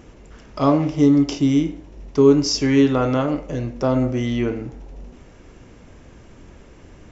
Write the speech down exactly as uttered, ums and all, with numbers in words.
Ang Hin Kee Tun Sri Lanang and Tan Biyun